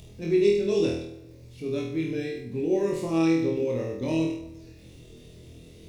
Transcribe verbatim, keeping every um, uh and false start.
And we need to know that, so that we may glorify the Lord our God